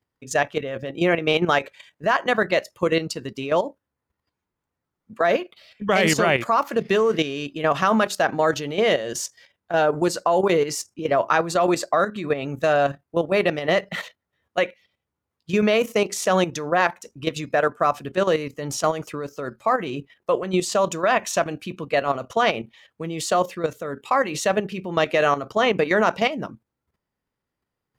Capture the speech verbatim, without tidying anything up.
executive, and you know what I mean? Like that never gets put into the deal. Right. Right. And so right. profitability, you know, how much that margin is, uh, was always, you know, I was always arguing the, well, wait a minute, like you may think selling direct gives you better profitability than selling through a third party. But when you sell direct, seven people get on a plane. When you sell through a third party, seven people might get on a plane, but you're not paying them.